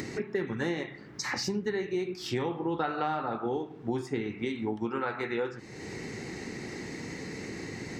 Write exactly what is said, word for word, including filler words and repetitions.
그렇기 때문에 자신들에게 기업으로 달라라고 모세에게 요구를 하게 되어집니다.